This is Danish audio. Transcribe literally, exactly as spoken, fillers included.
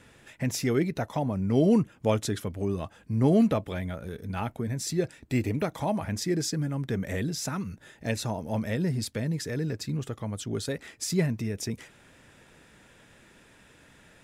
Han siger jo ikke, at der kommer nogen voldtægtsforbrydere, nogen, der bringer øh, narko ind. Han siger, det er dem, der kommer. Han siger det simpelthen om dem alle sammen. Altså om, om alle hispanics, alle latinos, der kommer til U S A, siger han de her ting.